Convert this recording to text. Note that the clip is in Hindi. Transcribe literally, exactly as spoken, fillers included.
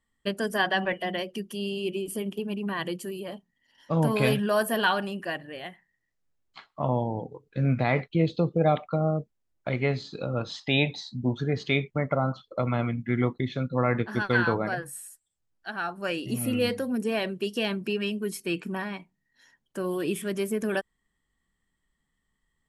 ये तो ज्यादा बेटर है क्योंकि रिसेंटली मेरी मैरिज हुई है, तो ओके। इन लॉज अलाउ नहीं कर रहे हैं। ओ, इन दैट केस तो फिर आपका आई गेस स्टेट्स दूसरे स्टेट में ट्रांसफर आई मीन रिलोकेशन थोड़ा डिफिकल्ट हाँ होगा नहीं? बस, हाँ वही, इसीलिए हम्म। तो मुझे एमपी के एमपी में ही कुछ देखना है, तो इस वजह से थोड़ा